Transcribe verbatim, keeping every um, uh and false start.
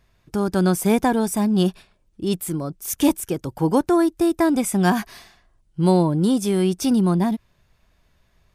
弟の清太郎さんにいつもつけつけと小言を言っていたんですが、もうにじゅういちにもなる。